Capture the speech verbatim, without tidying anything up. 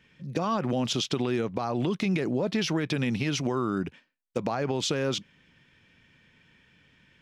God wants us to live by looking at what is written in His Word. The Bible says,